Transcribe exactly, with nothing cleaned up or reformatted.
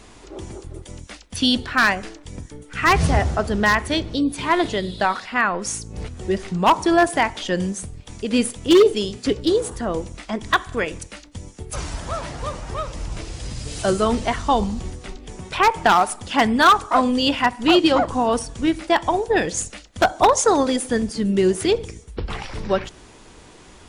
T-Pie high-tech automatic intelligent doghouse. With modular sections, it is easy to install and upgrade. Alone at home, pet dogs can not only have video calls with their owners, but also listen to music, watch